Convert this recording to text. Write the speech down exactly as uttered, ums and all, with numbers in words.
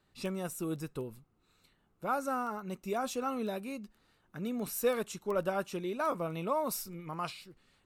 שהם יעשו את זה טוב. ואז הנטייה שלנו היא להגיד, אני מוסר את שיקול הדעת שלי אליו, אבל אני לא ממש